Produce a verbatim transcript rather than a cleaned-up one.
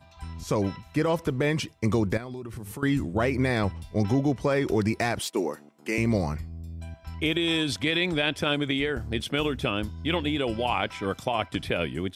So get off the bench and go download it for free right now on Google Play or the App Store. Game on. It is getting that time of the year. It's Miller time. You don't need a watch or a clock to tell you. It's